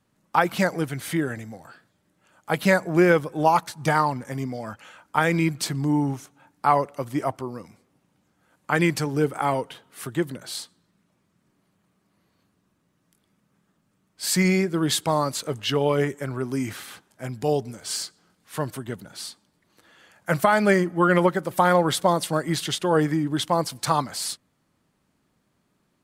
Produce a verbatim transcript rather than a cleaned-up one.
I can't live in fear anymore. I can't live locked down anymore. I need to move out of the upper room. I need to live out forgiveness. See the response of joy and relief and boldness from forgiveness. And finally, we're going to look at the final response from our Easter story, the response of Thomas.